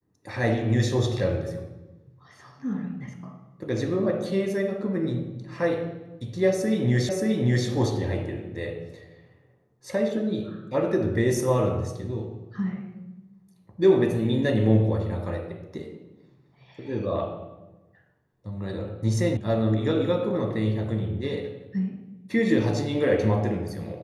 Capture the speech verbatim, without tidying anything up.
はい、入賞式があるんですよ。あ、そんなんあるんですか？だから自分は経済学部に、はい、行きやすい入試やすい入試方式に入ってるんで、最初にある程度ベースはあるんですけど、はい。でも別にみんなに門戸は開かれていて、例えば、何ぐらいだろう、にせんあの医学医学部の定員ひゃくにんで、はい。きゅうじゅうはちにんぐらい決まってるんですよ、もう。